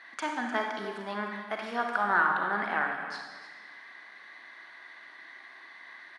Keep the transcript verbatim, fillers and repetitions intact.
It happened that evening that he had gone out on an errand.